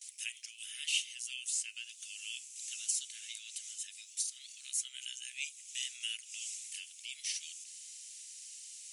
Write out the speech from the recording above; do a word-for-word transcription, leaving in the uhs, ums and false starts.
پنجاه و هشت هزار سبد کالا توسط هیئات مذهبی استان خراسان رضوی به مردم تقدیم شد.